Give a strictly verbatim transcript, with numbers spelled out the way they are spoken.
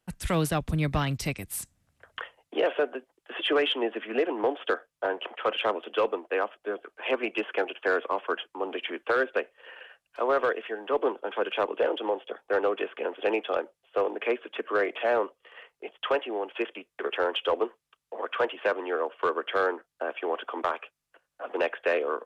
that throws up when you're buying tickets? Yes, yeah, so the, the situation is if you live in Munster and can try to travel to Dublin, they offer there's heavily discounted fares offered Monday through Thursday. However, if you're in Dublin and try to travel down to Munster, there are no discounts at any time. So in the case of Tipperary Town, it's twenty-one fifty to return to Dublin, or twenty-seven euro for a return uh, if you want to come back uh, the next day or